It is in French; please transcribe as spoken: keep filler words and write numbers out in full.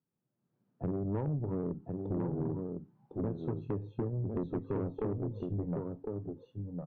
Elle est membre pour l'association des décorateurs de cinéma.